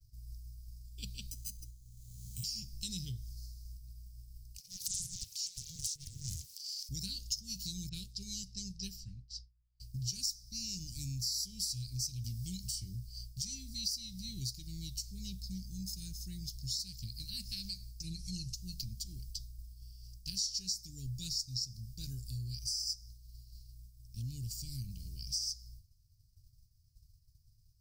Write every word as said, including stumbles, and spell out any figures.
Anywho. Without tweaking, without doing anything different, just being in SUSE instead of Ubuntu, G U V C View is giving me twenty point one five frames per second, and I haven't done any tweaking to it. That's just the robustness of a better O S, a more defined O S.